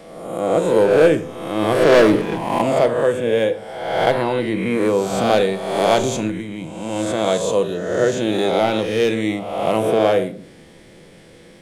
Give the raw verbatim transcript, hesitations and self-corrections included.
That's a little play. I feel like I'm the type of person that I can only get beat if somebody, if I do something to beat me. You know what I'm saying? Like, so the person is lying up ahead of me, I don't feel like